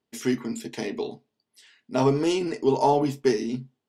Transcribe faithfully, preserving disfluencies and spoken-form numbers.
frequency table. Now the mean will always be